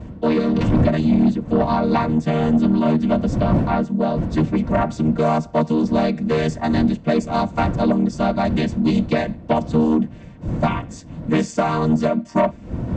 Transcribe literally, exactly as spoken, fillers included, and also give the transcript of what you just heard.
Oil which we're going to use for our lanterns and loads of other stuff as well. So if we grab some glass bottles like this and then just place our fat along the side like this, we get bottled fat. This sounds a prop.